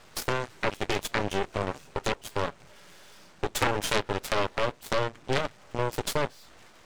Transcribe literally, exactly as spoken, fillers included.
So actually being spongy, it kind of adopts the, the torn shape of the tailpipe. So yeah, no success.